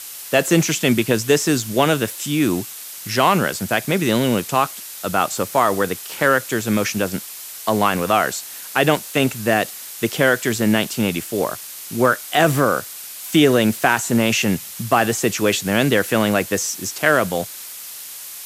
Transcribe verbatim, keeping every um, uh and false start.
That's interesting because this is one of the few genres, in fact, maybe the only one we've talked about so far, where the character's emotion doesn't align with ours. I don't think that the characters in nineteen eighty-four were ever feeling fascination by the situation they're in. They're feeling like this is terrible.